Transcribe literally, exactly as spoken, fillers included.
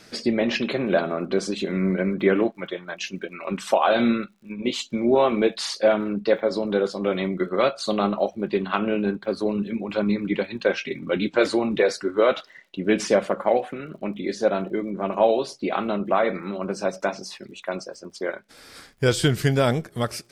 dass die Menschen kennenlerne und dass ich im, im Dialog mit den Menschen bin. Und vor allem nicht nur mit ähm, der Person, der das Unternehmen gehört, sondern auch mit den handelnden Personen im Unternehmen, die dahinter stehen. Weil die Person, der es gehört, die will es ja verkaufen und die ist ja dann irgendwann raus, die anderen bleiben. Und das heißt, das ist für mich ganz essentiell. Ja, schön, vielen Dank, Max.